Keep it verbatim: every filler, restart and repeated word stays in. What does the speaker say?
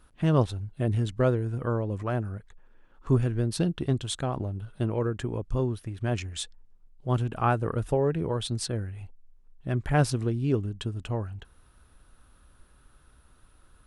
Hamilton and his brother, the Earl of Laneric, who had been sent into Scotland in order to oppose these measures, wanted either authority or sincerity, and passively yielded to the torrent.